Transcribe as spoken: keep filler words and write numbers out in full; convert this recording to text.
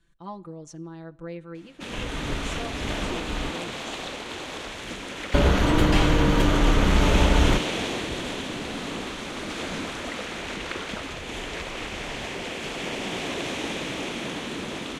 All girls admire bravery, even themselves.